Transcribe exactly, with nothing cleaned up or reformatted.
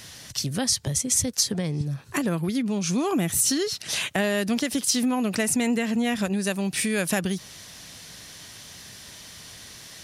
qui va se passer cette semaine. Alors oui, bonjour, merci. Euh, donc effectivement, donc la semaine dernière, nous avons pu fabriquer